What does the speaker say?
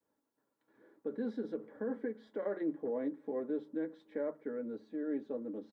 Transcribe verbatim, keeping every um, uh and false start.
But this is a perfect starting point for this next chapter in the series on the Messiah.